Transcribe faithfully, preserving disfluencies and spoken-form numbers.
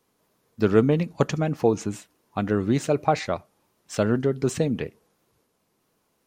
The remaining Ottoman forces under Veysel Pasha surrendered the same day.